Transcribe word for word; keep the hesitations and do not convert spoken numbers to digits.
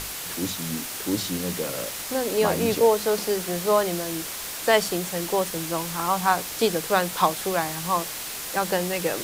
突袭突袭那个。那你有遇过就是比如说你们在行程过程中，然后他记者突然跑出来，然后要跟那个